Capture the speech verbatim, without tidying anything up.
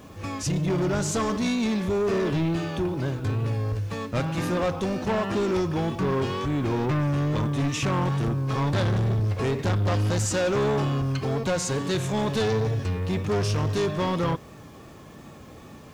Si Dieu veut l'incendie, il veut les ritournelles. À qui fera-t-on croire que le bon Populo, quand il chante Candel, est un parfait salaud? Honte à cet effronté qui peut chanter pendant